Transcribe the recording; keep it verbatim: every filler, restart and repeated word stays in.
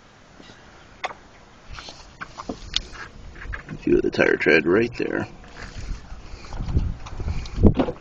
A few of the tire tread right there.